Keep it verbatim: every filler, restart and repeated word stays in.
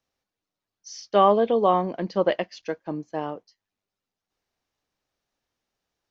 Stall it along until the extra comes out.